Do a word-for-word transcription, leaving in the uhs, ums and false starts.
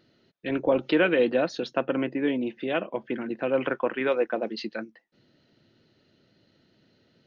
En cualquiera de ellas está permitido iniciar o finalizar el recorrido de cada visitante.